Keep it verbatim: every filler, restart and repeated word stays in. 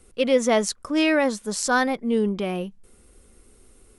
It is as clear as the sun at noonday.